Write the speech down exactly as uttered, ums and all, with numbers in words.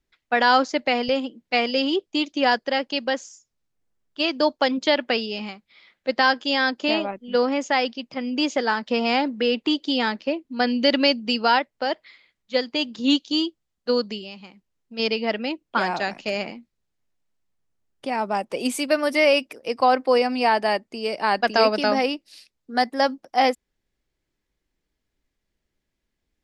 पड़ाव से पहले ही पहले ही तीर्थ यात्रा के बस के दो पंचर पहिए हैं। पिता की क्या आंखें बात है। लोहे साई की ठंडी सलाखें हैं, बेटी की आंखें मंदिर में दीवार पर जलते घी की दो दिए हैं, मेरे घर में क्या पांच आंखें बात है। हैं। क्या बात है। इसी पे मुझे एक एक और पोयम याद आती है आती है बताओ कि बताओ। भाई मतलब